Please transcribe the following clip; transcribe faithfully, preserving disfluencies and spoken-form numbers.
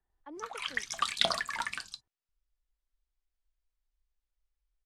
Another fruit.